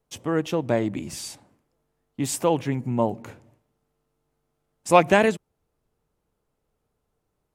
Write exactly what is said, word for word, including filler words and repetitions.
spiritual babies. You still drink milk. It's like that is